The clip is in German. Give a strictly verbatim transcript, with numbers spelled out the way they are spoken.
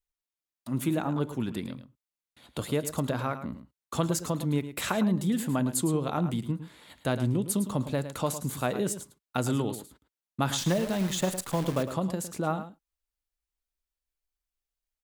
und viele andere coole Dinge. Doch jetzt kommt der Haken. Contest konnte mir keinen Deal für meine Zuhörer anbieten, da die Nutzung komplett kostenfrei ist. Also los, mach schnell dein Geschäftskonto bei Contest klar.